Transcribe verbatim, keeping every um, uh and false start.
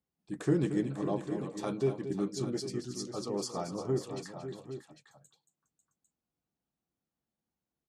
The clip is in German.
Die Königin erlaubte ihrer Tante die Benutzung des Titels also aus reiner Höflichkeit.